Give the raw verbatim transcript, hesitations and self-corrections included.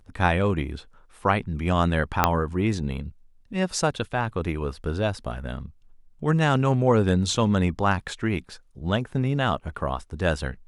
The coyotes, frightened beyond their power of reasoning, if such a faculty was possessed by them, were now no more than so many black streaks lengthening out across the desert.